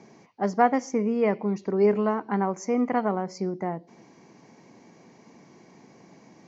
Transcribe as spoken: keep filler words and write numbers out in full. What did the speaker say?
Es va decidir a construir-la en el centre de la ciutat.